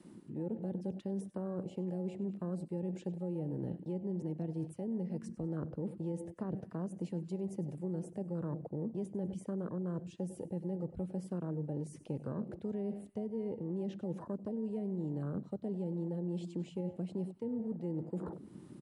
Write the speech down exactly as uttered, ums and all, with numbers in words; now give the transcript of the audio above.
zbiór. Bardzo często sięgałyśmy po zbiory przedwojenne. Jednym z najbardziej cennych eksponatów jest kartka z tysiąc dziewięćset dwunastego roku. Jest napisana ona przez pewnego profesora lubelskiego, który wtedy mieszkał w hotelu Janina. Hotel Janina mieścił się właśnie w tym budynku.